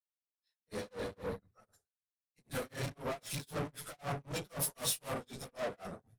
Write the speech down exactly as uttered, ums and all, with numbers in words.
É, então, eu acho que isso vai modificar muito as formas de trabalhar.